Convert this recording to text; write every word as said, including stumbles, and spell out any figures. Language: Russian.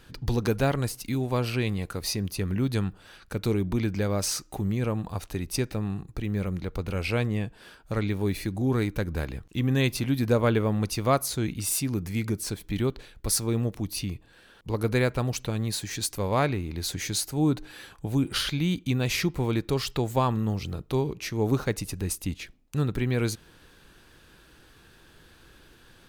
Благодарность и уважение ко всем тем людям, которые были для вас кумиром, авторитетом, примером для подражания, ролевой фигурой и так далее. Именно эти люди давали вам мотивацию и силы двигаться вперед по своему пути. Благодаря тому, что они существовали или существуют, вы шли и нащупывали то, что вам нужно, то, чего вы хотите достичь. Ну, например, из...